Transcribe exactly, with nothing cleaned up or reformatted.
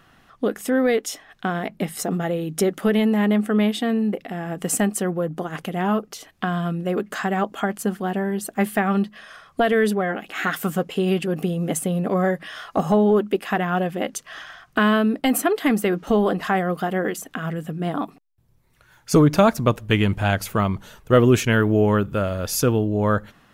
look through it. Uh, if somebody did put in that information, uh, the censor would black it out. Um, they would cut out parts of letters. I found letters where like half of a page would be missing or a hole would be cut out of it. Um, and sometimes they would pull entire letters out of the mail. So we talked about the big impacts from the Revolutionary War, the Civil War.